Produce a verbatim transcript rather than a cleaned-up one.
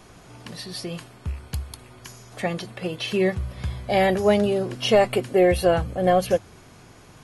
This is the transit page here. And when you check it, there's an announcement.